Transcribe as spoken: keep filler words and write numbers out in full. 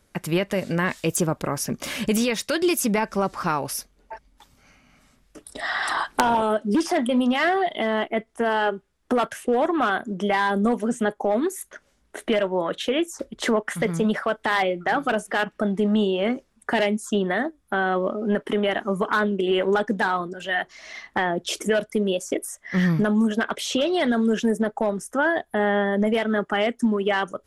ответы на эти вопросы. Эдье, что для тебя Clubhouse? Лично для меня это платформа для новых знакомств, в первую очередь, чего, кстати, mm-hmm. не хватает, да, в разгар пандемии, карантина. Например, в Англии локдаун уже четвертый месяц. Mm-hmm. Нам нужно общение, нам нужны знакомства. Наверное, поэтому я вот